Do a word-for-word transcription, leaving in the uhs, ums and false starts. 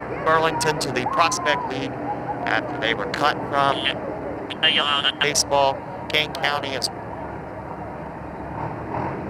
Burlington to the Prospect League after they were cut from baseball. Kane County is